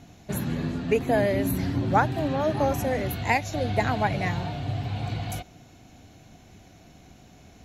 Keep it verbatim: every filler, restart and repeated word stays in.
because Rockin' Roller Coaster is actually down right now.